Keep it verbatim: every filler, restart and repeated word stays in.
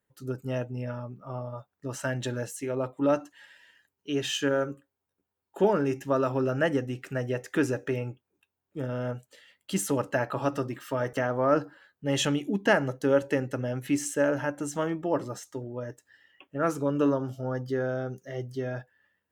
tudott nyerni a, a Los Angeles-i alakulat, és Conley-t valahol a negyedik negyed közepén kiszórták a hatodik fajtjával, na és ami utána történt a Memphisszel, hát az valami borzasztó volt. Én azt gondolom, hogy egy